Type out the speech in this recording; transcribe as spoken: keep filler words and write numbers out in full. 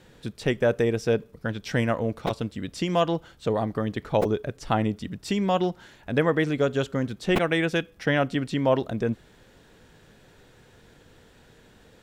To take that data set, we're going to train our own custom G P T model. So I'm going to call it a tiny G P T model. And then we're basically just going to take our data set, train our G P T model, and then